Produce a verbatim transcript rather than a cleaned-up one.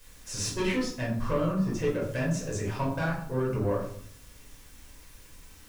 suspicious and prone to take offense as a humpback or a dwarf.